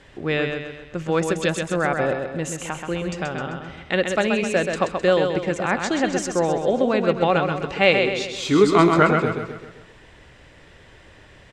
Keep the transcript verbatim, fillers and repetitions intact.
with the voice of Jessica Rabbit, Miss Kathleen Turner. And it's funny you said top billed, because I actually had to scroll all the way to the bottom of the page. She was uncredited.